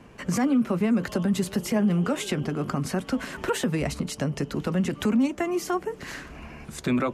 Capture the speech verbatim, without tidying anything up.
Zanim powiemy, kto będzie specjalnym gościem tego koncertu, proszę wyjaśnić ten tytuł. To będzie turniej tenisowy? W tym roku